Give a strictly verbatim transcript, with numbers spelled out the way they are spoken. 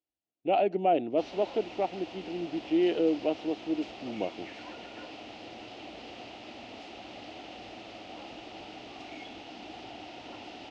Na, allgemein, was, was könnte ich machen mit niedrigem Budget? Äh, was, was würdest du machen?